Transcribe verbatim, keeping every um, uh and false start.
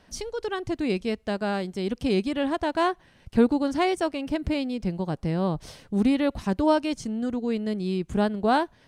친구들한테도 얘기했다가 이제 이렇게 얘기를 하다가 결국은 사회적인 캠페인이 된 것 같아요. 우리를 과도하게 짓누르고 있는 이 불안과